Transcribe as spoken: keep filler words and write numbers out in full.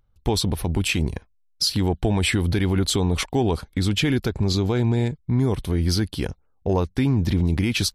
способов обучения. С его помощью в дореволюционных школах изучали так называемые мертвые языки – латынь, древнегреческий,